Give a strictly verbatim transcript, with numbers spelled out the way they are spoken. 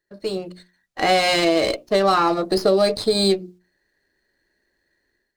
Assim, é, sei lá, uma pessoa que